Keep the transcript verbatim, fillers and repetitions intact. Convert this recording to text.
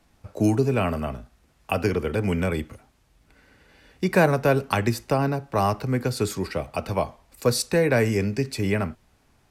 കൂടുതലാണെന്നാണ് അധികൃതരുടെ മുന്നറിയിപ്പ്. ഇക്കാരണത്താൽ അടിസ്ഥാന പ്രാഥമിക ശുശ്രൂഷ അഥവാ ഫസ്റ്റ് എയ്ഡായി എന്ത് ചെയ്യണം